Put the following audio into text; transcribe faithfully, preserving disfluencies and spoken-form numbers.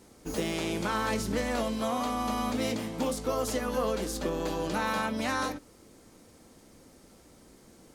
Tem mais meu nome, buscou seu olho, escou na minha